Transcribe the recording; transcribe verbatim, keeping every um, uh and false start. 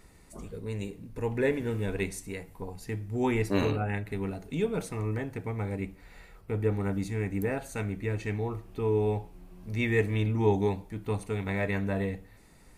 Quindi problemi non ne avresti, ecco, se vuoi Mm. esplorare anche quel lato. Io personalmente, poi magari qui abbiamo una visione diversa, mi piace molto vivermi il luogo piuttosto che magari andare